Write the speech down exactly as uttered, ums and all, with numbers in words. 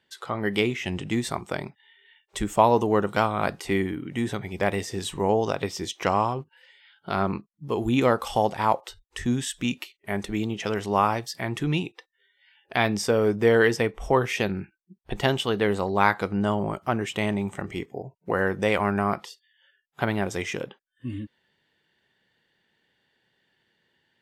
congregation to do something, to follow the word of God, to do something. That is his role, that is his job. Um, but we are called out to speak and to be in each other's lives and to meet. And so there is a portion, potentially there's a lack of no understanding from people where they are not coming out as they should. Mm-hmm.